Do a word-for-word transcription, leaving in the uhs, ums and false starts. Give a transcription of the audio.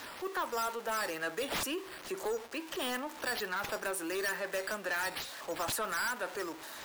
O tablado da Arena Bercy ficou pequeno para a ginasta brasileira Rebeca Andrade, ovacionada pelo